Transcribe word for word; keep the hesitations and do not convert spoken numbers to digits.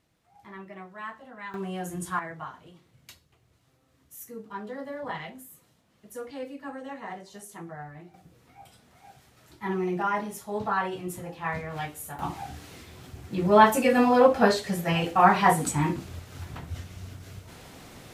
And I'm gonna wrap it around Leo's entire body. Scoop under their legs. It's okay if you cover their head, it's just temporary. And I'm gonna guide his whole body into the carrier like so. You will have to give them a little push because they are hesitant.